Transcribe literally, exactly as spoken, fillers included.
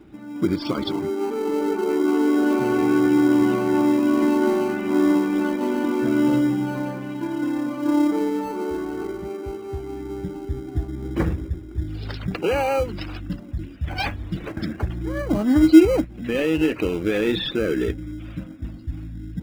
with its light on. Hello! Oh, what happened to you? Very little, very slowly.